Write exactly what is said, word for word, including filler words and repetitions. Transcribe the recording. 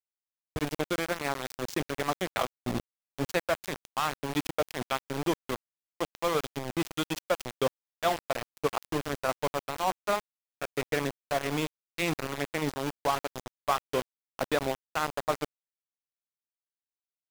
i giocatori italiani sono sempre chiamati in calcio, quindi un sei per cento, anche un dieci per cento, anche un doppio, questo valore di un dieci dodici per cento è un prezzo assolutamente alla portata nostra, perché incrementare entra in un meccanismo in quanto di fatto abbiamo tanta falta